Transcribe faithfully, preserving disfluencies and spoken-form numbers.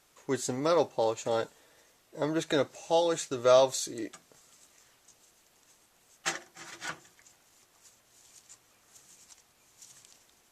with some metal polish on it. I'm just going to polish the valve seat.